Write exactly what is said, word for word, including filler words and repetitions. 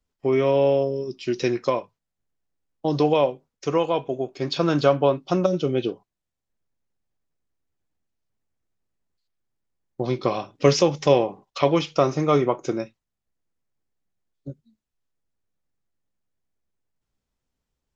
보여줄 테니까, 어, 너가 들어가 보고 괜찮은지 한번 판단 좀 해줘. 그러니까 벌써부터 가고 싶다는 생각이 막 드네.